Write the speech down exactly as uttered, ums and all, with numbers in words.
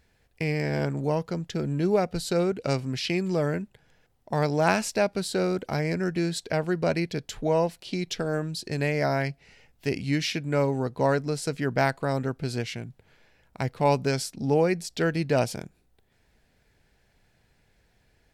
and welcome to a new episode of Machine Learn. Our last episode, I introduced everybody to twelve key terms in A I that you should know regardless of your background or position. I called this Lloyd's Dirty Dozen.